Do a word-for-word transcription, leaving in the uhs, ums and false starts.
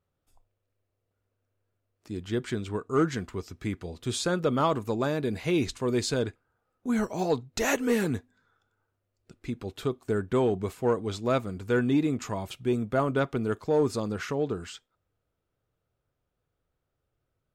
The Egyptians were urgent with the people to send them out of the land in haste, for they said, "We are all dead men." The people took their dough before it was leavened, their kneading troughs being bound up in their clothes on their shoulders.